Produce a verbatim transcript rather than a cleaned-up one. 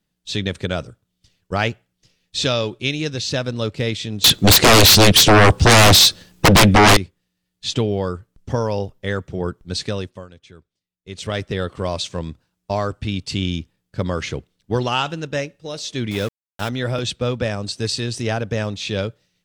significant other, right? So any of the seven locations, Muscala Sleep Store, plus the Big Boy Store, Pearl Airport, Muskelly Furniture, it's right there across from R P T Commercial. We're live in the Bank Plus studio. I'm your host, Bo Bounds. This is the Out of Bounds Show.